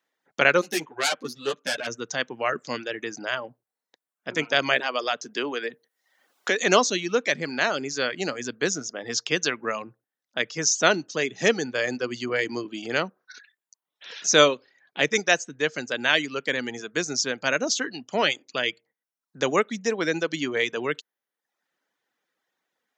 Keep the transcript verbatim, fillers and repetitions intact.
But I don't think rap was looked at as the type of art form that it is now. I think that might have a lot to do with it. And also, you look at him now, and he's a you know he's a businessman. His kids are grown. Like his son played him in the N W A movie, you know. So I think that's the difference. And now you look at him, and he's a businessman. But at a certain point, like the work we did with N W A, the work